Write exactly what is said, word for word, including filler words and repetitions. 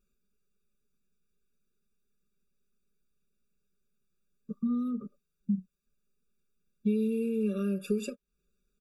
아. 네. 아 좋으셨